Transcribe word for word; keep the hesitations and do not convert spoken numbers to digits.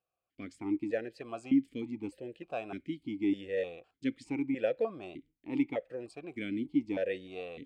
पाकिस्तान की जानिब से मजीद फौजी दस्तों की तैनाती की गई है, जबकि सरहदी इलाकों में हेलीकॉप्टरों से निगरानी की जा रही है।